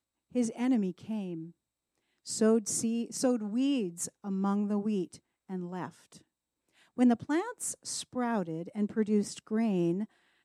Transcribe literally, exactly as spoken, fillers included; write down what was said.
his enemy came, sowed, seed, sowed weeds among the wheat, and left. When the plants sprouted and produced grain,